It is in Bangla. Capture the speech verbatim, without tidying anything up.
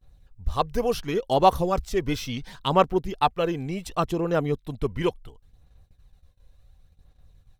ভাবতে বসলে অবাক হওয়ার চেয়ে বেশি আমার প্রতি আপনার এই নীচ আচরণে আমি অত্যন্ত বিরক্ত।